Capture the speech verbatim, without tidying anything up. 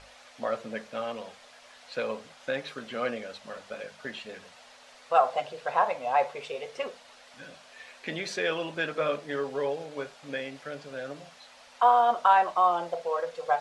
Martha McDonald. So thanks for joining us, Martha. I appreciate it. Well, thank you for having me. I appreciate it too. Yeah. Can you say a little bit about your role with Maine Friends of Animals? Um, I'm on the board of directors